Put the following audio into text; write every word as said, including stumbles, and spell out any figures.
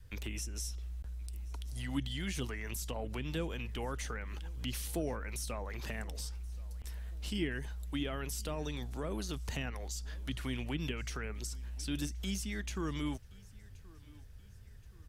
pieces. You would usually install window and door trim before installing panels. Here, we are installing rows of panels between window trims, so it is easier to remove